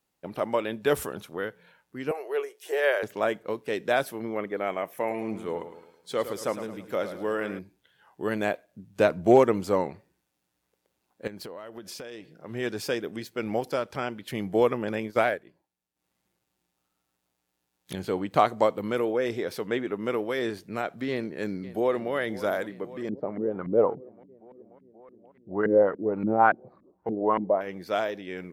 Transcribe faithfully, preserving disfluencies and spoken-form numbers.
I'm talking about indifference, where we don't really care. It's like, okay, that's when we want to get on our phones or surf for something because we're in we're in that, that boredom zone. And so I would say, I'm here to say that we spend most of our time between boredom and anxiety. And so we talk about the middle way here. So maybe the middle way is not being in boredom or anxiety, but being somewhere in the middle, where we're not overwhelmed by anxiety and